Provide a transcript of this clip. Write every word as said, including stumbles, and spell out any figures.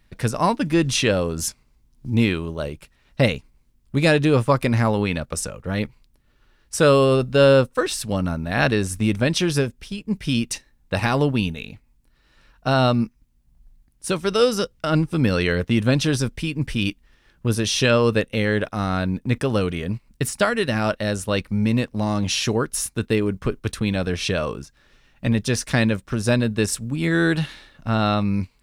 Because all the good shows knew, like, hey, we got to do a fucking Halloween episode, right? So the first one on that is The Adventures of Pete and Pete, the Halloweenie. Um, so for those unfamiliar, The Adventures of Pete and Pete was a show that aired on Nickelodeon. It started out as like minute-long shorts that they would put between other shows. And it just kind of presented this weird, um,